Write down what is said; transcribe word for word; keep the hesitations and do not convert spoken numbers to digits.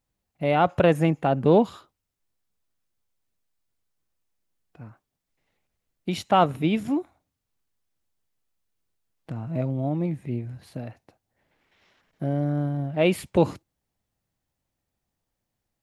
É apresentador? Tá. Está vivo? Tá. É um homem vivo, certo. Ah, é espor...